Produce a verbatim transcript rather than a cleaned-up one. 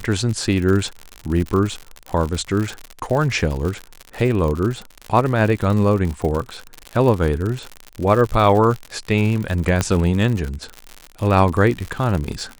tractors and seeders, reapers, harvesters, corn shellers, hay loaders, automatic unloading forks, elevators, water power, steam, and gasoline engines allow great economies.